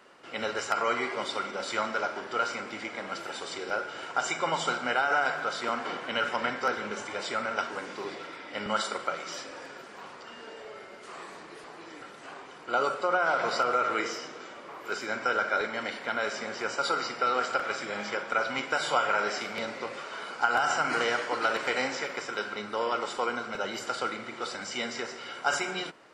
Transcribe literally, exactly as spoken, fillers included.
en el desarrollo y consolidación de la cultura científica en nuestra sociedad, así como su esmerada actuación en el fomento de la investigación en la juventud en nuestro país. La doctora Rosaura Ruiz, presidenta de la Academia Mexicana de Ciencias, ha solicitado a esta presidencia transmita su agradecimiento a la Asamblea por la deferencia que se les brindó a los jóvenes medallistas olímpicos en ciencias, asimismo